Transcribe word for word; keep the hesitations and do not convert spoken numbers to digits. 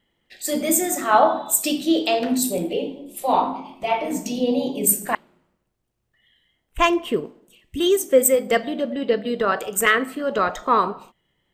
So this is how sticky ends will be formed. That is, D N A is cut. Thank you. Please visit w w w dot examfear dot com